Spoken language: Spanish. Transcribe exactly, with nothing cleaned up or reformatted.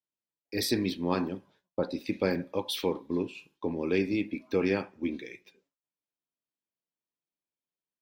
Ese mismo año participa en Oxford Blues como Lady Victoria Wingate.